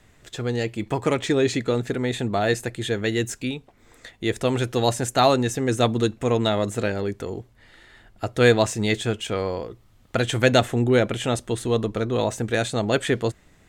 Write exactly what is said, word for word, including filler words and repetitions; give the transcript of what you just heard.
čo je nejaký pokročilejší confirmation bias, taký, že vedecký, je v tom, že to vlastne stále nesmieme zabúdať porovnávať s realitou. A to je vlastne niečo, čo, prečo veda funguje a prečo nás posúva dopredu a vlastne prináša nám lepšie postavenie.